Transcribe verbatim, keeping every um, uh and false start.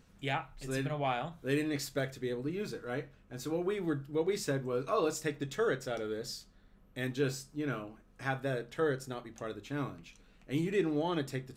Yeah, so it's been a while. They didn't expect to be able to use it, right? And so what we were, what we said was, oh, let's take the turrets out of this, and just you know have that turrets not be part of the challenge. And you didn't want to take the